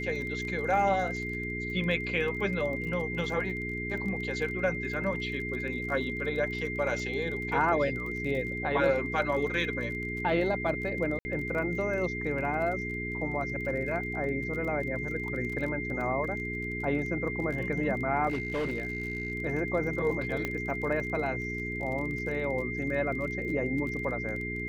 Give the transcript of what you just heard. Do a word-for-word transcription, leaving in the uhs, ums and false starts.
que hay en Dos Quebradas. Si me quedo, pues no, no, no sabría como qué hacer durante esa noche, pues ahí, ahí en Pereira qué para hacer o qué. Ah, pues, bueno, sí, eso. Para, los, para no aburrirme. Ahí en la parte, bueno, entrando de Dos Quebradas como hacia Pereira, ahí sobre la avenida Ferrocarril que le mencionaba ahora, hay un centro comercial que se llama Victoria. Ese centro okay. comercial está por ahí hasta las once o once y media de la noche y hay mucho por hacer.